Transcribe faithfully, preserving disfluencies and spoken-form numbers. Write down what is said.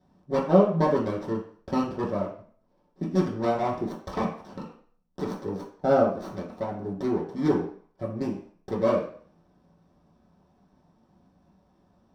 When Old Mother Nature turned his own, he even ran out his tongue, just as all the snake family do it, you and me, today.